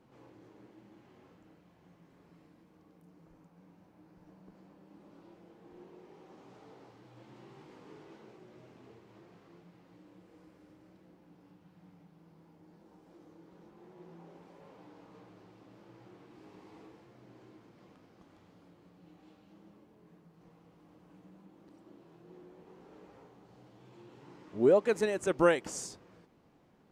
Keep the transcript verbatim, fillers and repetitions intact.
Wilkinson hits the brakes.